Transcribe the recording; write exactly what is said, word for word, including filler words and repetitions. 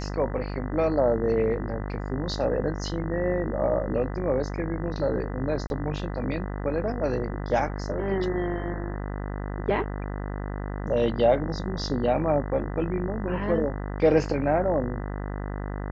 como por ejemplo la de la que fuimos a ver al cine, la, la última vez que vimos la de una de stop motion también, ¿cuál era? La de Jack, ¿sabes qué chido? Mm, ¿Ya? La de Jack, no sé cómo se llama, ¿cuál, cuál vimos? No me ¿Cuál? acuerdo. Que reestrenaron.